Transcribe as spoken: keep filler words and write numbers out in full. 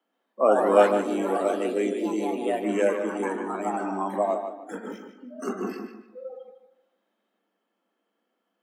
وأزواجه وأهل بيته وذرياته أجمعين، أما بعد.